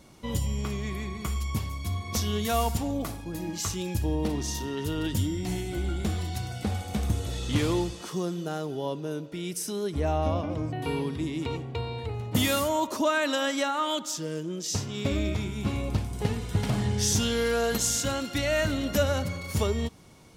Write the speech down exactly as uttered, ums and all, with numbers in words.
只要不灰心不失意，有困难我们彼此要努力，有快乐要珍惜，使人生变得纷